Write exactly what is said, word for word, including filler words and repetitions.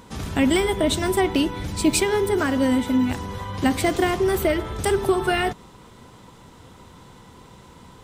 अडलेल्या प्रश्नांसाठी शिक्षकांचे मार्गदर्शन घ्या. लक्षात राहत नसेल तर खूप वेळा